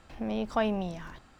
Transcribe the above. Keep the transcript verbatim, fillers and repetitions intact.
ไม่ค่อยมีค่ะ